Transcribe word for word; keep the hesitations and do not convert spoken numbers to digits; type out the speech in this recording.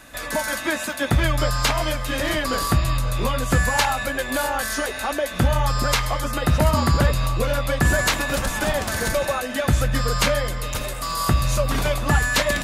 Pumping fists if you feel me, I'm if you hear me. Learn to survive in the non-trait. I make wrong pay, others make crime pay. Whatever it takes to live a stand, cause nobody else will give a damn. So we live like